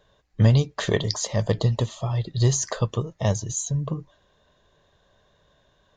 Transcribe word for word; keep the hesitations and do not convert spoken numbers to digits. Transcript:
Many critics have identified this couple as a symbol